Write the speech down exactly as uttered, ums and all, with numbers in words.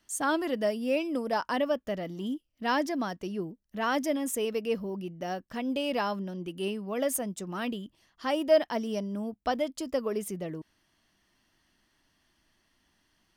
ಸಾವಿರದ ಏಳುನೂರ ಅರವತ್ತರಲ್ಲಿ ರಾಜಮಾತೆಯು ರಾಜನ ಸೇವೆಗೆ ಹೋಗಿದ್ದ ಖಂಡೇ ರಾವ್ ನೊಂದಿಗೆ ಒಳಸಂಚು ಮಾಡಿ ಹೈದರ್ ಅಲಿಯನ್ನು ಪದಚ್ಯುತಗೊಳಿಸಿದಳು.